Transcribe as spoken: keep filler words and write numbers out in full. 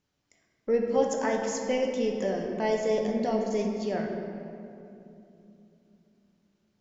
Reports are expected by the end of the year.